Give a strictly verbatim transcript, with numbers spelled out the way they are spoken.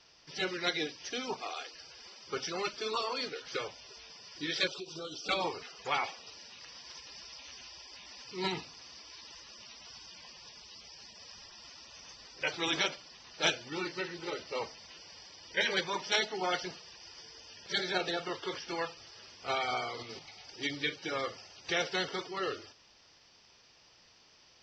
The temperature not getting too high, but you don't want it too low either. So you just have to get to know your stove. Wow. Mmm. That's really good. That's really freaking good. So anyway, folks, thanks for watching. Check us out at the Outdoor Cook Store. Um, you can get uh, cast iron cookware.